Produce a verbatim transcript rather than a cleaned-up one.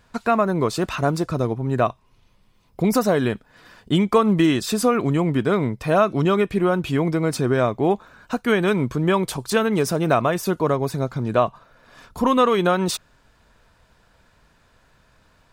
삭감하는 것이 바람직하다고 봅니다. 공사사일 님, 인건비, 시설 운용비 등 대학 운영에 필요한 비용 등을 제외하고 학교에는 분명 적지 않은 예산이 남아있을 거라고 생각합니다. 코로나로 인한